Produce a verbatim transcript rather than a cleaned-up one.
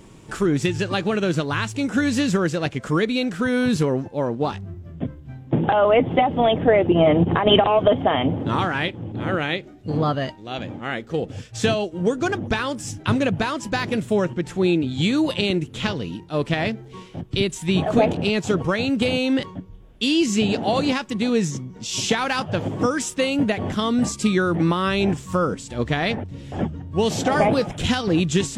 cruise? Is it like one of those Alaskan cruises, or is it like a Caribbean cruise, or or what? Oh, it's definitely Caribbean. I need all the sun. All right. All right. Love it. Love it. All right, cool. So we're going to bounce. I'm going to bounce back and forth between you and Kelly, okay? It's the okay. quick answer brain game. Easy. All you have to do is shout out the first thing that comes to your mind first, okay? We'll start okay. with Kelly, just